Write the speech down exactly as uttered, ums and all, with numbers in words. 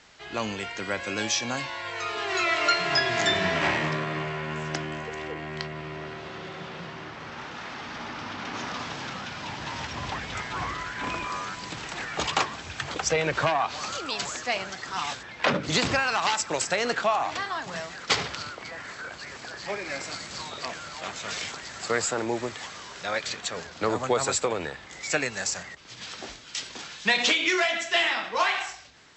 Long live the revolution, eh? Stay in the car. What do you mean, stay in the car? You just got out of the hospital. Stay in the car. Then I will. Hold it there, son. Oh, oh, sorry. So any sign of movement? No exit at all. No, no reports are still in there? Still in there, sir. Now keep your heads down, right?